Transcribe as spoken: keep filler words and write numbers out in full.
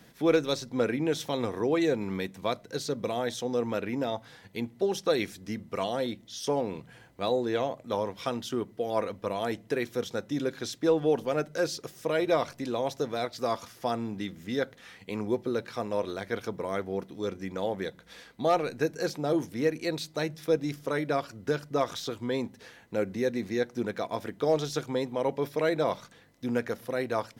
Voor dit was dit Marinus van Rooyen met Wat is 'n braai sonder Marina en Postduif die braai song. Wel ja, daar gaan so 'n paar braai treffers natuurlik gespeel word, want dit is Vrydag, die laaste werksdag van die week en hopelik gaan daar lekker gebraai word oor die naweek. Maar dit is nou weer eens tyd vir die Vrydag Digdag segment. Nou deur die week doen ek 'n Afrikaanse segment, maar op 'n Vrydag doen ek 'n Vrydag